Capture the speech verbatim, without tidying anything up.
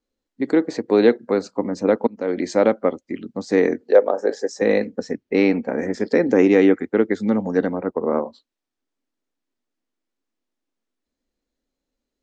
Yo creo que se podría, pues, comenzar a contabilizar a partir, no sé, ya más del sesenta, setenta, desde setenta diría yo, que creo que es uno de los mundiales más recordados.